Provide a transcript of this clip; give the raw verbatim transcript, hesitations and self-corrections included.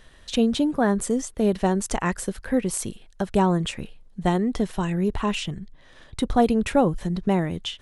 Exchanging glances, they advanced to acts of courtesy, of gallantry, then to fiery passion, to plighting troth and marriage.